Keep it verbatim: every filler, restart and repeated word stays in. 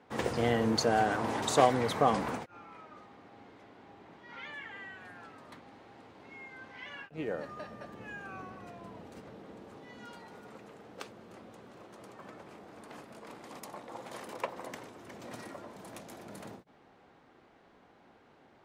and uh, solving this problem. Here.